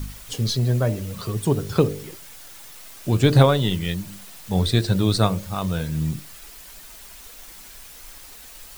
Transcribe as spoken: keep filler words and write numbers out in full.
群新生代演员合作的特点？我觉得台湾演员某些程度上，他们